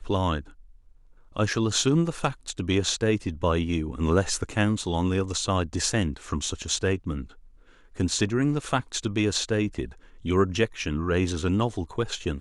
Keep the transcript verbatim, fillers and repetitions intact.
Floyd: I shall assume the facts to be as stated by you unless the counsel on the other side dissent from such a statement. Considering the facts to be as stated, your objection raises a novel question.